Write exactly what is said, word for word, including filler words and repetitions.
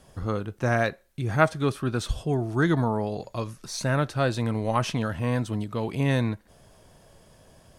neighborhood that you have to go through this whole rigmarole of sanitizing and washing your hands when you go in.